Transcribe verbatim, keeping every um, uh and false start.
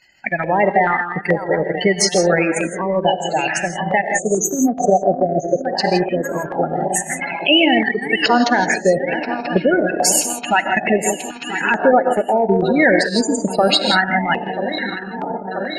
I'm going to write about because there were kids' stories and all of that stuff. So, that, so there's so much that openness, so much of these off limits. And it's the contrast with the books. Like, because I feel like for all these years, this is the first time in like